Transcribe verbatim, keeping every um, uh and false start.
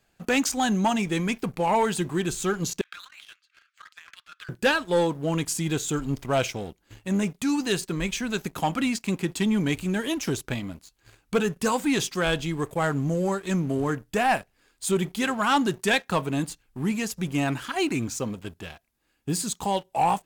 Banks lend money, they make the borrowers agree to certain stipulations. For example, that their debt load won't exceed a certain threshold. And they do this to make sure that the companies can continue making their interest payments. But Adelphia's strategy required more and more debt. So to get around the debt covenants, Regus began hiding some of the debt. This is called off